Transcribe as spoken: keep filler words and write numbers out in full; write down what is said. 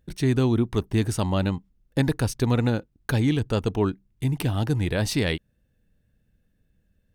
ചെയ്ത ഒരു പ്രത്യേക സമ്മാനം എന്റെ കസ്റ്റമറിന് കൈയിൽ എത്താത്തപ്പോൾ എനിക്ക് ആകെ നിരാശയായി.